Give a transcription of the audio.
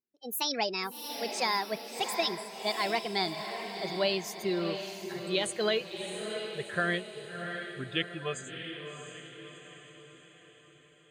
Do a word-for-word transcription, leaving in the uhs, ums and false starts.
insane right now, which uh, with six things that I recommend as ways to de-escalate the current ridiculous